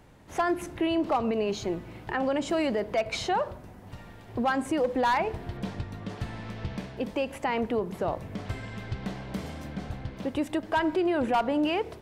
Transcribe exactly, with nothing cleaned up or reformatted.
sunscreen combination. I'm going to show you the texture. Once you apply, it takes time to absorb. But you have to continue rubbing it